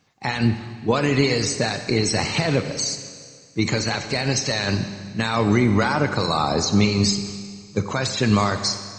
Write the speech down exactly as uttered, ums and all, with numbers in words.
and what it is that is ahead of us. Because Afghanistan, now re-radicalized, means the question marks